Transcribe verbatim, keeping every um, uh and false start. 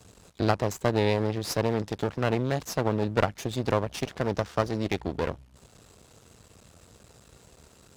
La testa deve necessariamente tornare immersa quando il braccio si trova a circa metà fase di recupero.